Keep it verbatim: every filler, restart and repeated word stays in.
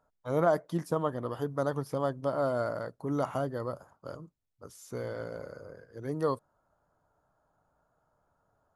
انا اكيل سمك، انا بحب انا اكل سمك بقى كل حاجه بقى، فاهم؟ بس آه، الرنجه